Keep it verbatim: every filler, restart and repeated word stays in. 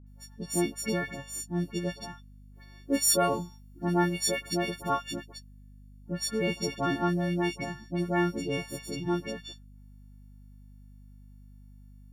The Saint Theatre and Theatre. This Soul, a manuscript made of parchment, was created by an unknown maker in around the year fifteen hundred.